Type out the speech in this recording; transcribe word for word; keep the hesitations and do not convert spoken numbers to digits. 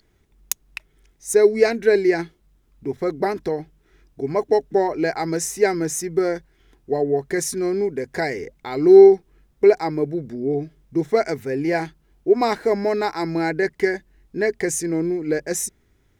Se wuiadrelia, ɖoƒe gbãtɔ, gomekpɔkpɔ le ame sia ame si be wòawɔ kesinɔnu ɖekae alo kple ame bubuwo. Ɖoƒe evelia, womaxe mɔ na ame aɖeke ne kesinɔnu le esi.